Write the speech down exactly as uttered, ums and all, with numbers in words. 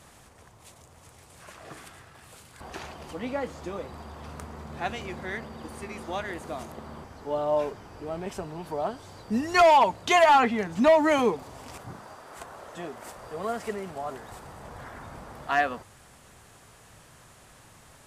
What are you guys doing? Haven't you heard? The city's water is gone. Well, you want to make some room for us? No! Get out of here! There's no room! Dude, they won't let us get any water. I have a